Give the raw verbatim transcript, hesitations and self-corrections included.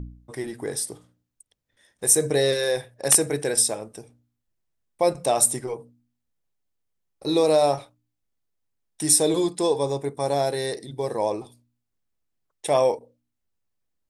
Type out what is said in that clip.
anche di questo. È sempre, è sempre interessante. Fantastico. Allora ti saluto, vado a preparare il buon roll. Ciao.